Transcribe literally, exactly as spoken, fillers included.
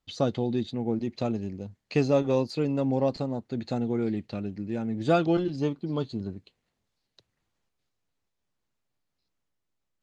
Offside olduğu için o gol de iptal edildi. Keza Galatasaray'ın da Morata'nın attığı bir tane gol öyle iptal edildi. Yani güzel gol, zevkli bir maç izledik.